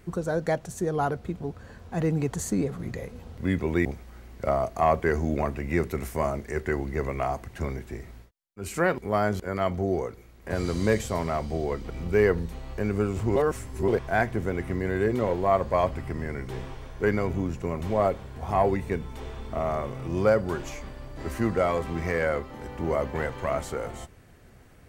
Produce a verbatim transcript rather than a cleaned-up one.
because I got to see a lot of people I didn't get to see every day. We believe uh, out there who wanted to give to the fund if they were given the opportunity. The strength lies in our board and the mix on our board. They are individuals who are really active in the community. They know a lot about the community. They know who's doing what, how we can uh, leverage the few dollars we have through our grant process.